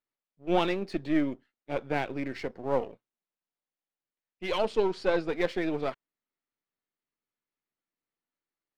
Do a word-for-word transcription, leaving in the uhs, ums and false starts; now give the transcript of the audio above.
wanting to do uh, that leadership role. He also says that yesterday there was a